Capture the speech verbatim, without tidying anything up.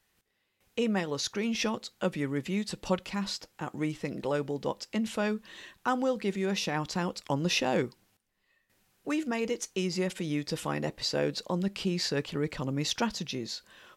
Email a screenshot of your review to podcast at rethink global dot info and we'll give you a shout out on the show. We've made it easier for you to find episodes on the key circular economy strategies,